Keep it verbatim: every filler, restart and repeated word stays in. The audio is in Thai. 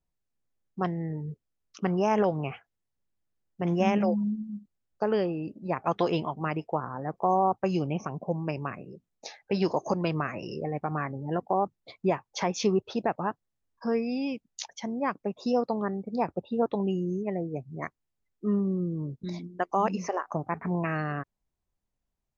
มันมันแย่ลงไงมันอืแย่ลงมก็เลยอยากเอาตัวเองออกมาดีกว่าแล้วก็ไปอยู่ในสังคมใหม่ๆไปอยู่กับคนใหม่ๆอะไรประมาณนี้แล้วก็อยากใช้ชีวิตที่แบบว่าเฮ้ยฉันอยากไปเที่ยวตรงนั้นฉันอยากไปเที่ยวตรงนี้อะไรอย่างเงี้ยอืมอืแล้วก็อิสมระของการทำงาน